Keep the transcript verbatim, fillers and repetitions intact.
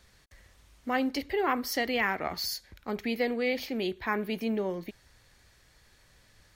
Mae'n dipyn o amser i aros, ond bydd e'n well i mi pan fydd hi nôl.